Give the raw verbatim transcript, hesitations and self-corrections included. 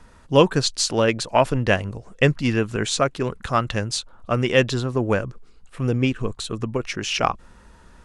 Locusts' legs often dangle, emptied of their succulent contents, on the edges of the web, from the meat hooks of the butcher's shop.